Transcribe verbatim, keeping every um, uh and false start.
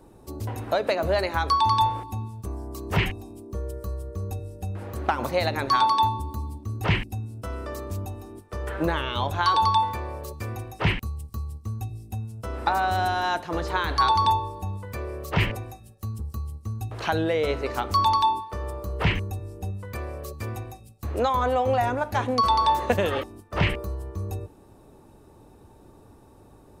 เอ้ยไปกับเพื่อนนะครับต่างประเทศแล้วกันครับหนาวครับเอ่อธรรมชาติครับทะเลสิครับนอนโรงแรมแล้วกัน